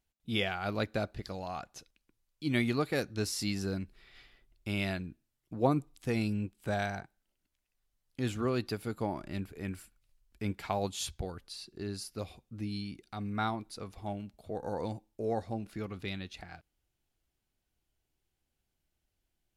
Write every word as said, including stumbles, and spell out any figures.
Yeah, I like that pick a lot. You know, you look at this season, and one thing that is really difficult in in in college sports is the the amount of home court or or home field advantage had.